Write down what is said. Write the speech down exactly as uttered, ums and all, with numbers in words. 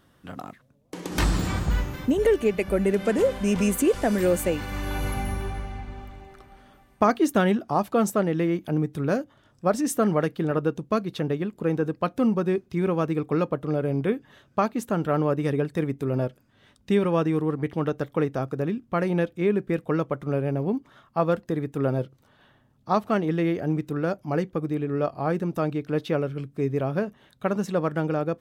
நீங்கள் கேட்டுக்கொண்டிருப்பது பிபிசி தமிழோசை. பாகிஸ்தானில் ஆப்கானிஸ்தான் எல்லையை அண்மித்துள்ள வர்சிஸ்தான் வடக்கில் நடந்த துப்பாக்கிச் சண்டையில் குறைந்தது பத்தொன்பது தீவிரவாதிகள் கொல்லப்பட்டுள்ளனர் என்று பாகிஸ்தான் ராணுவ அதிகாரிகள் தெரிவித்துள்ளனர். தீவிரவாதி ஒருவர் மேற்கொண்ட தற்கொலை தாக்குதலில் படையினர் ஏழு பேர் கொல்லப்பட்டுள்ளனர் எனவும் அவர் தெரிவித்துள்ளனர். ஆப்கான் எல்லையை அண்மித்துள்ள மலைப்பகுதியில் உள்ள ஆயுதம் தாங்கிய கிளர்ச்சியாளர்களுக்கு எதிராக கடந்த சில வருடங்களாக